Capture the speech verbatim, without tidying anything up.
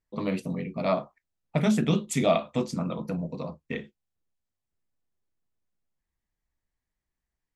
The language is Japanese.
求める人もいるから、果たしてどっちがどっちなんだろうって思うことがあって、